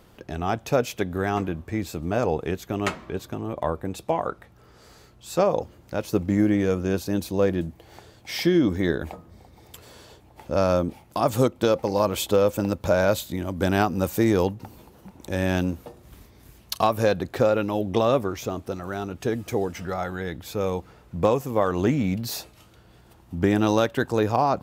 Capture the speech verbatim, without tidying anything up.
and I touched a grounded piece of metal, it's gonna, it's gonna arc and spark. So that's the beauty of this insulated shoe here. Um, I've hooked up a lot of stuff in the past, you know, been out in the field, and I've had to cut an old glove or something around a TIG torch dry rig. So both of our leads, being electrically hot,